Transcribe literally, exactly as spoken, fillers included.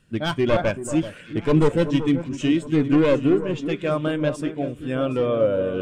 d'écouter la partie. Et comme de fait, j'ai été me coucher, c'était deux à deux, mais j'étais quand même assez confiant, là. Euh,